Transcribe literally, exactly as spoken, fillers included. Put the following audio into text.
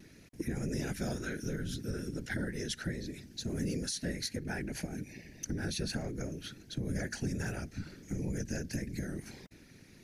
You know, in the N F L, there, there's the, the parity is crazy. So any mistakes get magnified. And that's just how it goes. So we got to clean that up, and we'll get that taken care of.